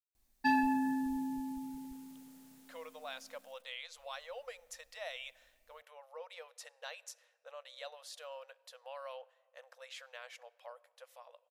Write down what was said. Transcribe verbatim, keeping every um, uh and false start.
Code of the last couple of days, Wyoming today, going to a rodeo tonight, then on to Yellowstone tomorrow, and Glacier National Park to follow.